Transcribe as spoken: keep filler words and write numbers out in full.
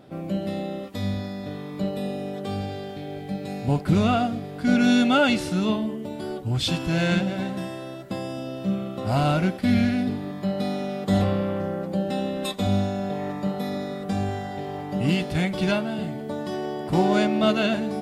僕は車椅子を押して歩く。いい天気だね、公園まで